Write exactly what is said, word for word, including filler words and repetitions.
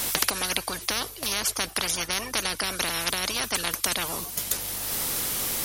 Com a agricultor i ha estat president de la Cambra Agrària de l'Alt Aragó.